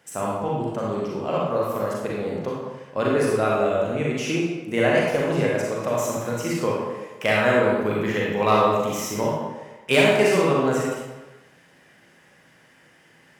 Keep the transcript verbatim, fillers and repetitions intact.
stavo un po' buttando giù, allora ho provato a fare un esperimento, ho ripreso dal, dal mio P C della vecchia musica che ascoltavo a San Francisco, che era un'epoca in cui invece volavo altissimo, e anche solo dopo una settimana